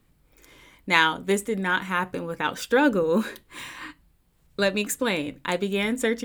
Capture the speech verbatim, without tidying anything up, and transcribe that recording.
Now, this did not happen without struggle. Let me explain. I began searching